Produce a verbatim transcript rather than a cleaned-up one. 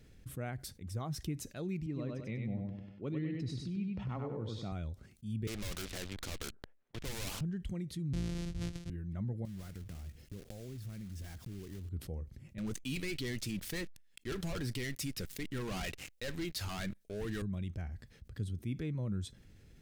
Fracs, exhaust kits, L E D lights, and more. Whether you're into speed, power, or style, eBay Motors has you covered. With over one hundred twenty-two million, your number one ride or die, you'll always find exactly what you're looking for. And with eBay Guaranteed Fit, your part is guaranteed to fit your ride every time or your money back. Because with eBay Motors,